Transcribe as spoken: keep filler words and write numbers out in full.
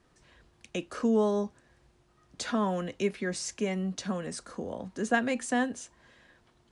a cool tone if your skin tone is cool. Does that make sense?